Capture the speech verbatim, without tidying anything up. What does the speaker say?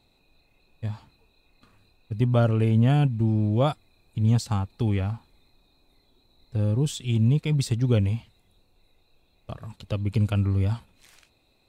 Ya. Berarti barley-nya dua, ininya satu ya. Terus ini kayak bisa juga nih. Ntar kita bikinkan dulu ya.